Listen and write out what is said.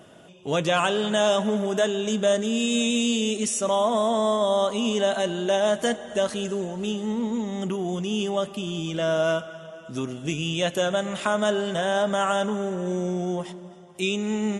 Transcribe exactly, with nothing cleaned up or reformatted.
وجعلناه هدى لبني إسرائيل ألا تتخذوا من دوني وكيلا ذرية من حملنا مع نوح إن